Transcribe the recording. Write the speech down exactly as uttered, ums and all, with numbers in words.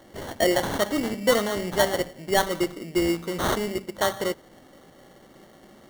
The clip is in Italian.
è lasciato libero, noi in genere diamo dei, dei consigli più che altro